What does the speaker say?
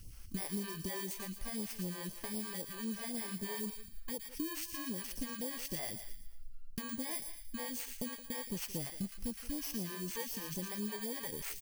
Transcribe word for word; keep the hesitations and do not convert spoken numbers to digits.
Not many days had passed when I found that we had on board a few students from Bastad, and that was an orchestra of professional musicians among the riders.